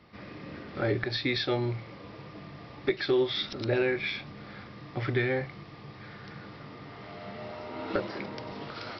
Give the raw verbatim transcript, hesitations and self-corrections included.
Uh, you can see some pixels, letters over there. But